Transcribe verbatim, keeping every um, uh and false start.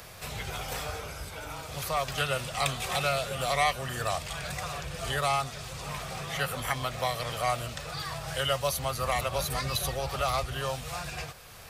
مصاب جدل على العراق والإيران. إيران الشيخ محمد باقر الغانم له بصمة زرع له بصمة من السقوط إلى هذا اليوم.